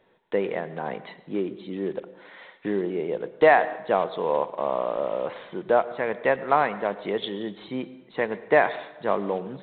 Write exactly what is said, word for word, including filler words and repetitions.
day and night 夜以继日的，日日夜夜的。dead 叫做呃死的，下一个 deadline 叫截止日期，下一个 deaf 叫聋子。